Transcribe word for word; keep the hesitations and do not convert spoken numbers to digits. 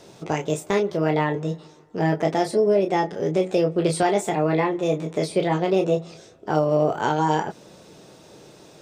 پاکستان کې ولاړ دی. که تاسو وګورئ دا دلته یو پولیس والا سره ولاړ دی، د تصویر راغلی دی او هغه